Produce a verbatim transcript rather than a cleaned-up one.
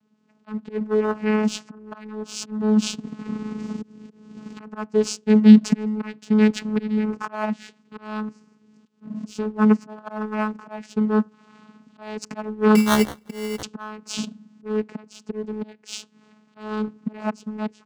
It's got a real nice response. Really cuts through the mix. Um, it has some nice